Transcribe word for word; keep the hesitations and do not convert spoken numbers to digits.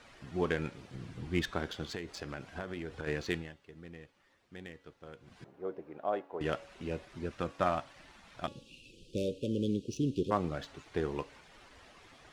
vuoden viisi kahdeksan seitsemän häviötä ja sen jälkeen menee, menee tota, joitakin aikoja. Ja, ja tota, tämmöinen niin kuin syntirangaistus